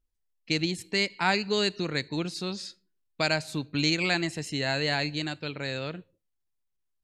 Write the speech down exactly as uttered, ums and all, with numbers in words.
que diste algo de tus recursos para suplir la necesidad de alguien a tu alrededor?